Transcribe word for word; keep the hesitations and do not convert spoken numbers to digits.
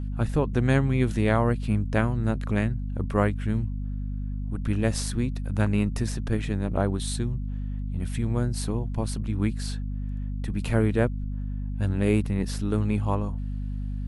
I thought the memory of the hour I came down that glen, a bridegroom, would be less sweet than the anticipation that I was soon, in a few months or possibly weeks, to be carried up and laid in its lonely hollow.